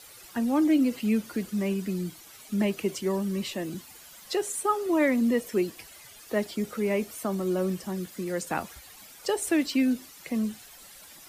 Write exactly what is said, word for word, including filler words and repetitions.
I'm wondering if you could maybe make it your mission, just somewhere in this week, that you create some alone time for yourself, just so that you can